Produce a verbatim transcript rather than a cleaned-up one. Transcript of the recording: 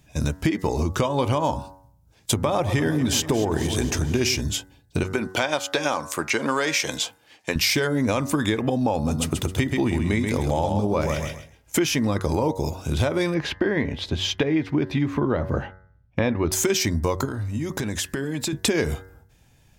and the people who call it home. It's about hearing the stories and traditions that have been passed down for generations and sharing unforgettable moments with the people you meet along the way. Fishing like a local is having an experience that stays with you forever. And with Fishing Booker, you can experience it too.